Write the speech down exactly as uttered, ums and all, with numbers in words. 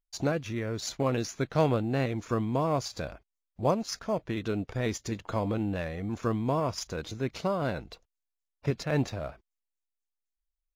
Snagios one is the common name from master. Once copied and pasted common name from master to the client. Hit enter.